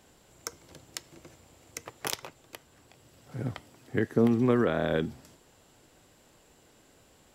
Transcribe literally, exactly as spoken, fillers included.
Well, here comes my ride.